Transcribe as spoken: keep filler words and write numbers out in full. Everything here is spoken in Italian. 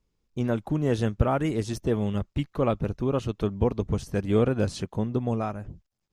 In alcuni esemplari esisteva una piccola apertura sotto il bordo posteriore del secondo molare.